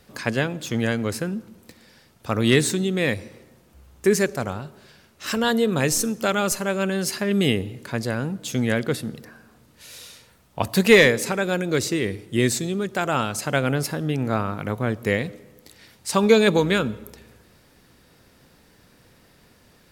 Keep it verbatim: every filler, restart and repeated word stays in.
가장 중요한 것은 바로 예수님의 뜻에 따라 하나님 말씀 따라 살아가는 삶이 가장 중요할 것입니다. 어떻게 살아가는 것이 예수님을 따라 살아가는 삶인가라고 할 때 성경에 보면